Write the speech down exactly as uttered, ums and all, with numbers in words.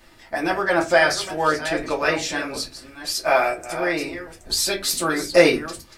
And then we're going to fast forward to Galatians uh, three, six through eight.